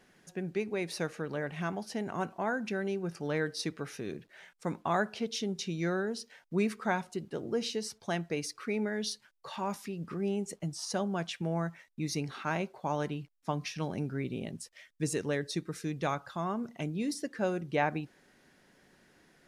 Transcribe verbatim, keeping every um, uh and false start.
It's been big wave surfer Laird Hamilton on our journey with Laird Superfood. From our kitchen to yours, we've crafted delicious plant-based creamers, coffee, greens, and so much more using high-quality functional ingredients. Visit laird superfood dot com and use the code Gabby.